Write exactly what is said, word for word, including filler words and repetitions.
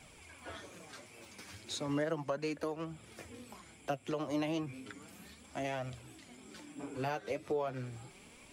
So meron pa ditong tatlong inahin. Ayan. Lahat F one.